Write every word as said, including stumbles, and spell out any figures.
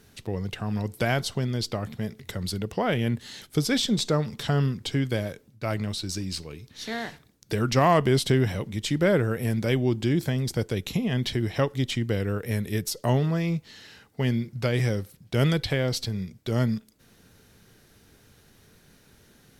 in the terminal, that's when this document comes into play. And physicians don't come to that diagnosis easily. Sure. Their job is to help get you better, and they will do things that they can to help get you better. And it's only when they have done the test and done